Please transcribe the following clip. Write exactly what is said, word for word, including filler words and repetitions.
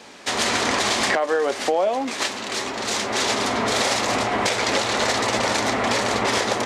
Cover it with foil.